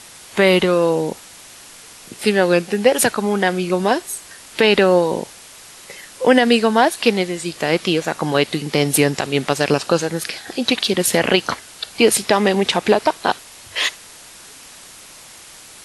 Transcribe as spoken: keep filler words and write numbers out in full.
pero si me hago entender, o sea, como un amigo más, pero un amigo más que necesita de ti, o sea, como de tu intención también para hacer las cosas. No es que, ay, yo quiero ser rico, Diosito, dame mucha plata. Ah.